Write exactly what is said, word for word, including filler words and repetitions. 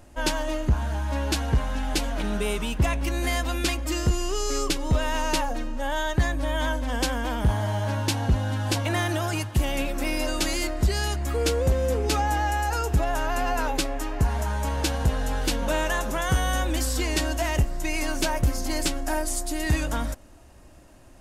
And baby, I can never make two. Uh, nah, nah, nah. And I know you came here with your crew. Oh, oh. But I promise you that it feels like it's just us two. Uh.